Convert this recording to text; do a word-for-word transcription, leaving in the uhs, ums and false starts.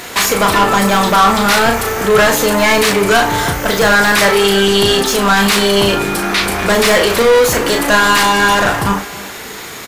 Masih bakal panjang banget durasinya. Ini juga perjalanan dari Cimahi Banjar itu sekitar